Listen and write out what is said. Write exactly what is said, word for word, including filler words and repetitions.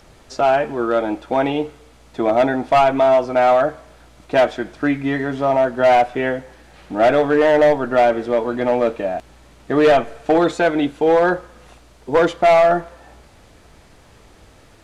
Side, we're running twenty to one hundred five miles an hour. We've captured three gears on our graph here. And right over here in overdrive is what we're going to look at. Here we have four seventy-four horsepower